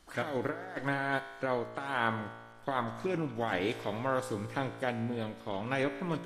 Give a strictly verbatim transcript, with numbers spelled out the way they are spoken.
ข่าวแรกนะเราตามความเคลื่อนไหวของมรสุมทางการเมืองของนายกรัฐมนตรี